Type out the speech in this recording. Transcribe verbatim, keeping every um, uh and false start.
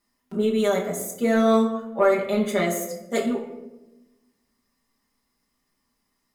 maybe like a skill or an interest that you